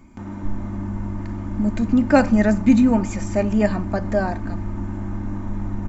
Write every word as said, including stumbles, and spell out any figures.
мы тут никак не разберемся с олегом подарков